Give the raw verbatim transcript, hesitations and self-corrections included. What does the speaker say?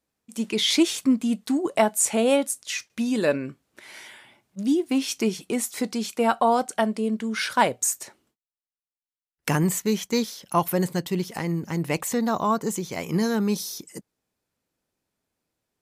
die Geschichten, die du erzählst, spielen. Wie wichtig ist für dich der Ort, an dem du schreibst? Ganz wichtig, auch wenn es natürlich ein, ein wechselnder Ort ist. Ich erinnere mich